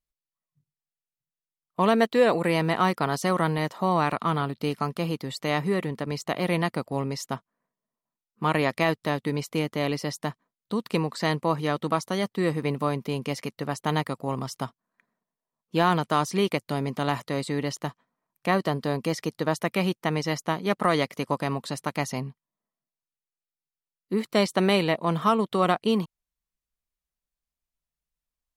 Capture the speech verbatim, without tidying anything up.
Olemme työuriemme aikana seuranneet H R-analytiikan kehitystä ja hyödyntämistä eri näkökulmista. Maria käyttäytymistieteellisestä, tutkimukseen pohjautuvasta ja työhyvinvointiin keskittyvästä näkökulmasta. Jaana taas liiketoimintalähtöisyydestä, käytäntöön keskittyvästä kehittämisestä ja projektikokemuksesta käsin. Yhteistä meille on halu tuoda in